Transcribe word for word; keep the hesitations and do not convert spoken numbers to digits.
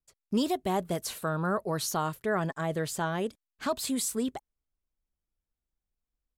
Need a bed that's firmer or softer on either side? Helps you sleep